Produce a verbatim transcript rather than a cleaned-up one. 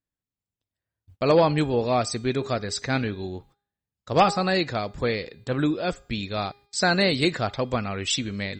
ပလောဝမြို့ပေါ်ကစစ်ဘေးဒုက္ခသည်စခန်းတွေကိုကမ္ဘာ့စားနပ်ရိက္ခာအဖွဲ့ W F P ကဆန်နဲ့ရိက္ခာထောက်ပံ့တာတွေရှိပေမဲ့